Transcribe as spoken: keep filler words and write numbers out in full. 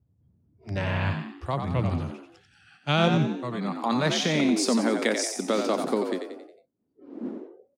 Nah, probably, probably not. not. Um, probably not. Unless Shane somehow gets the belt off Kofi.